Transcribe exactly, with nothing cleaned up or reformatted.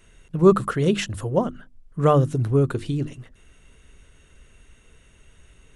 The work of creation, for one, rather than the work of healing.